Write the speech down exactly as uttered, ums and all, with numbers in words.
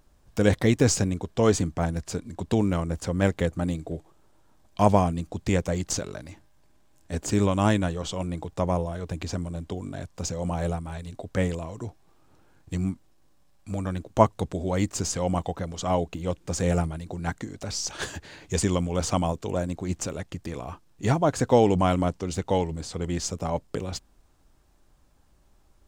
ehkä itse sen niin kuin toisinpäin, että se niin kuin tunne on, että se on melkein, että mä niin kuin avaan niin kuin tietä itselleni. Et silloin aina, jos on niin kuin tavallaan jotenkin semmoinen tunne, että se oma elämä ei niin kuin peilaudu, niin mun on niin kuin pakko puhua itse se oma kokemus auki, jotta se elämä niin kuin näkyy tässä. Ja silloin mulle samalla tulee niin kuin itsellekin tilaa. Ihan vaikka se koulumaailma, että oli se koulu, missä oli viisisataa oppilasta.